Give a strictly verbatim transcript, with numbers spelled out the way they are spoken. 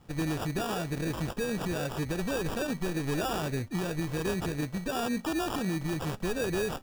velocidad, resistencia, de perversar, de velar, la diferencia de titán con las anillos exteriores.